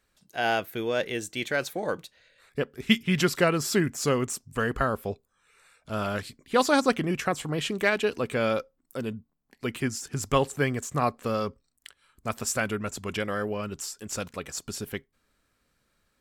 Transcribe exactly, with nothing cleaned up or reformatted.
uh, Fua is detransformed. Yep, he he just got his suit, so it's very powerful. Uh, he also has like a new transformation gadget, like a, a like his his belt thing. It's not the not the standard Metsubo Genrai one. It's instead like a specific